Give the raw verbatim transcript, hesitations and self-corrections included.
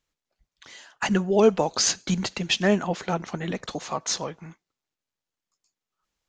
Eine Wallbox dient dem schnellen Aufladen von Elektrofahrzeugen.